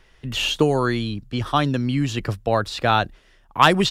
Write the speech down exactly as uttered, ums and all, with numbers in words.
story behind the music of Bart Scott. I was